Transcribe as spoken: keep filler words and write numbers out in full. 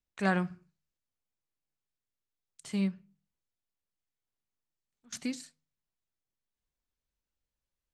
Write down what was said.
Claro, sí. Hostis.